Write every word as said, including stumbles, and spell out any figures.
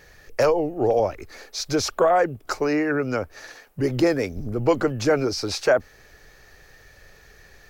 El Roi. It's described clear in the beginning, the book of Genesis, chapter